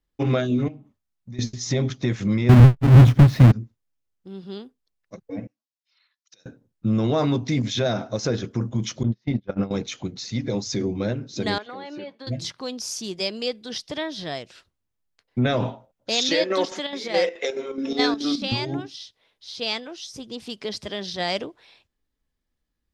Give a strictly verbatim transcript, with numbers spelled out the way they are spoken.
O humano, desde sempre, teve medo do desconhecido. Uhum. Ok? Não há motivo já, ou seja, porque o desconhecido já não é desconhecido, é um ser humano, Não, sabemos que é não um é ser medo do humano. desconhecido, é medo do estrangeiro. Não, É medo do xenofobia estrangeiro. é Não, medo do. xenos, xenos significa estrangeiro